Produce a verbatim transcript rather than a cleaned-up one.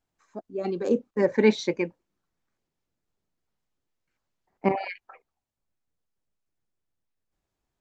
ف- يعني بقيت فريش كده. آه،